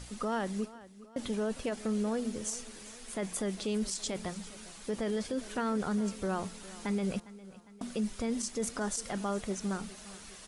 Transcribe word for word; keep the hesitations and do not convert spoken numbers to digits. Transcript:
God, we get rot here from knowing this, said Sir James Chetham, with a little frown on his brow and an intense disgust about his mouth.